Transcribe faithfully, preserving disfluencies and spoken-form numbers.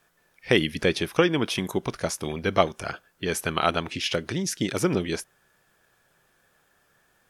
Hej, witajcie w kolejnym odcinku podcastu Debauta. Jestem Adam Kiszczak-Gliński, a ze mną jest...